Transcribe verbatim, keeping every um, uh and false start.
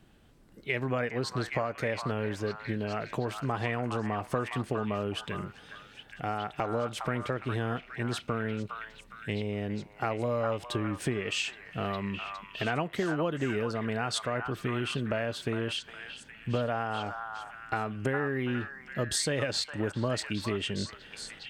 Everybody that listens to this podcast knows that, you know, of course, my hounds are my first and foremost, and uh, I love to spring turkey hunt in the spring, and I love to fish. Um, and I don't care what it is. I mean, I striper fish and bass fish, but I, I'm very obsessed with muskie fishing.